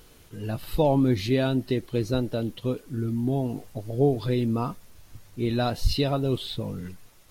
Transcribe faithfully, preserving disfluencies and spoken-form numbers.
La forme géante est présente entre le mont Roraima et la Sierra do Sol.